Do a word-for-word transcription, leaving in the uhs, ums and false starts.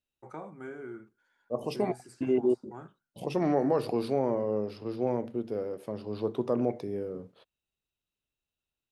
cas, mais, euh, Bah, mais franchement, c'est ce que je euh, pense. Ouais. franchement, moi, moi, je rejoins, euh, je rejoins un peu, ta- enfin, je rejoins totalement tes, euh,